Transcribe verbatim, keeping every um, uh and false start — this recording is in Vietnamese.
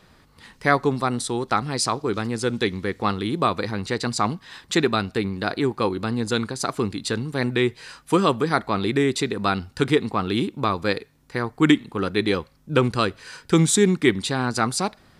Theo công văn số tám trăm hai mươi sáu của Ủy ban Nhân dân tỉnh về quản lý bảo vệ hàng tre chắn sóng, trên địa bàn tỉnh đã yêu cầu Ủy ban Nhân dân các xã phường thị trấn ven đê phối hợp với hạt quản lý đê trên địa bàn thực hiện quản lý bảo vệ theo quy định của luật đê điều, đồng thời thường xuyên kiểm tra giám sát